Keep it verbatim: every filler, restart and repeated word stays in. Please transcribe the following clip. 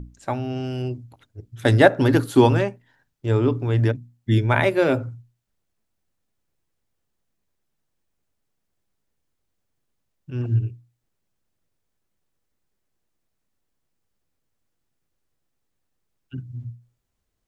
xong phải nhất mới được xuống ấy, nhiều lúc mấy đứa vì mãi cơ. Ừ. Ừ.